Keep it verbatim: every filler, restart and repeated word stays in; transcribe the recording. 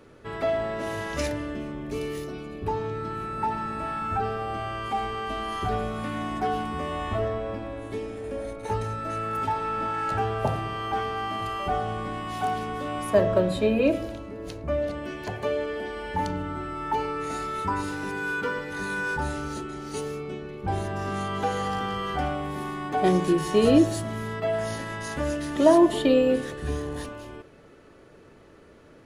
circle shape, and this is cloud shape.